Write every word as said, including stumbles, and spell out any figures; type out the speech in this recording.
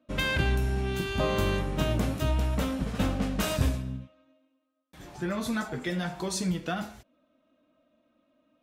Tenemos una pequeña cocinita